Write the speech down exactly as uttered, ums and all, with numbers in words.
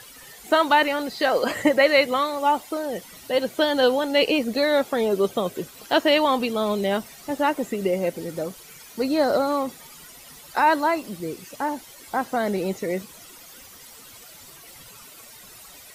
somebody on the show. They they long lost son. They the son of one of their ex-girlfriends or something. I said it won't be long now. I said I can see that happening though. But yeah, um, I like this. I I find it interesting.